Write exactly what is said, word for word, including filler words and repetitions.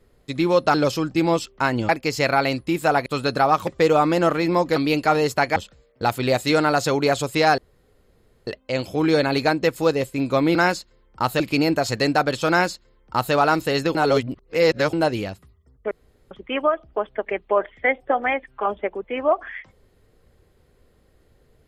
positivo en los últimos años, que se ralentiza la gastos de trabajo, pero a menos ritmo, que también cabe destacar. La afiliación a la Seguridad Social en julio en Alicante fue de cinco mil más, hace quinientas setenta personas, hace balances de una de Yolanda Díaz. Positivos, puesto que por sexto mes consecutivo